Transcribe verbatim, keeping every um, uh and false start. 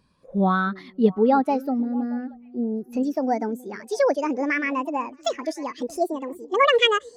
花也不要再送妈妈嗯曾经送过的东西啊。其实我觉得很多的妈妈呢，这个最好就是有很贴心的东西，能够让她呢